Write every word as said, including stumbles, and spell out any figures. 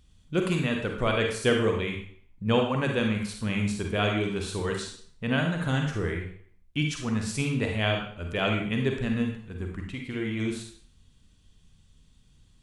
Looking at the products severally, no one of them explains the value of the source, and on the contrary, each one is seen to have a value independent of the particular use